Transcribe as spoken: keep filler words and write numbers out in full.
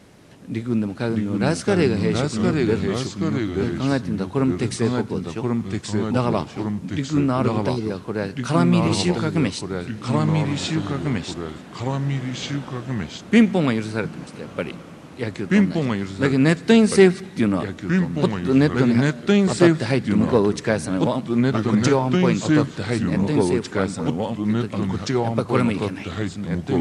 陸軍でも海軍でもライスカレーが兵食によって考えてみたらこれも適正国交でしょ。だから陸軍のある部隊ではこれは辛み入り汁かけ飯辛み入り汁かけ飯辛み入り汁かけ飯ピンポンが許されてましたやっぱり野球と同じ。ピンポンが許されてだけどネットインセーフっていうのはポッとネットに当たって入って向こうが打ち返さないこっち側ワンポイント当たって入ってネットインセーフワンポイントやっぱりこれもいけない。